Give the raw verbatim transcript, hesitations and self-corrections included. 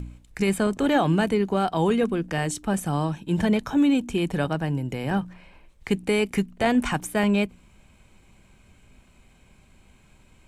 그래서 또래 엄마들과 어울려 볼까 싶어서 인터넷 커뮤니티에 들어가 봤는데요. 그때 극단 밥상에